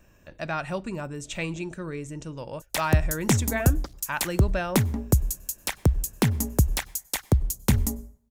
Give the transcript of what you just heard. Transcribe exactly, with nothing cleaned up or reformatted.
about helping others changing careers into law via her Instagram, at LegalBelle,